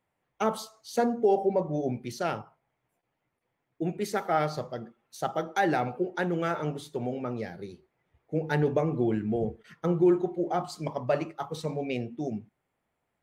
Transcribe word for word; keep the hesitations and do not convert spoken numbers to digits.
Apps, saan po ako mag-uumpisa? Umpisa ka sa, pag, sa pag-alam kung ano nga ang gusto mong mangyari. Kung ano bang goal mo. Ang goal ko po, Apps, makabalik ako sa momentum.